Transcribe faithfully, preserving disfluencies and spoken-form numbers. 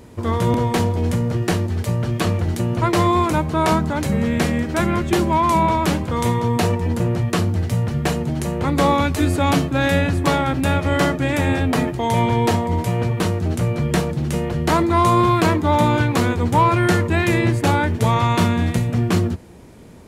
Go. I'm going up the country, baby, don't you wanna go? I'm going to some place where I've never been before. I'm going, I'm going where the water tastes like wine.